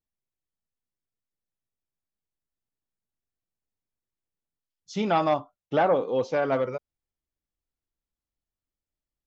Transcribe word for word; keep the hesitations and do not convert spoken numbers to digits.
Sí, no, no, claro, o sea, la verdad.